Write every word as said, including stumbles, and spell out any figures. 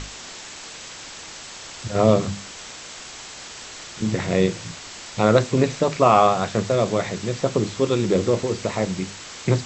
اه دي حقيقة. انا بس نفسي اطلع عشان سبب واحد، نفسي اخد الصورة اللي بياخدوها فوق السحاب دي.